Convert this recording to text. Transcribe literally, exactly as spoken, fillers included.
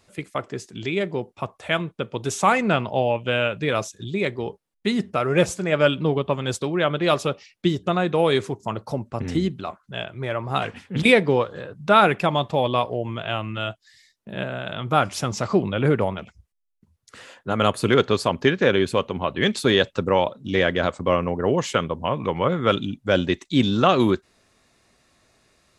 fick faktiskt Lego patenter på designen av deras Lego-bitar. Och resten är väl något av en historia, men det är alltså, bitarna idag är ju fortfarande kompatibla mm. med de här. Lego, där kan man tala om en, en världssensation, eller hur Daniel? Nej men absolut, och samtidigt är det ju så att de hade ju inte så jättebra läge här för bara några år sedan. De, hade, de var ju väl, väldigt illa ut